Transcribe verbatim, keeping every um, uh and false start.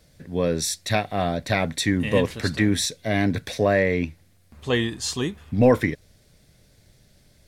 was ta- uh, tabbed to both produce and play... Play Sleep? Morpheus.